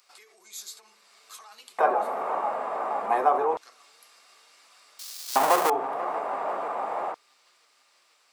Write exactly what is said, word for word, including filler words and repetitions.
कि वही सिस्टम खड़ा नहीं किया जा सकता। मैदा विरोध। नंबर दो,